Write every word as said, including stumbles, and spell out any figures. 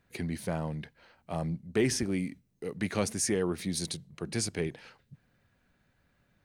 can be found um, basically because the C I A refuses to participate.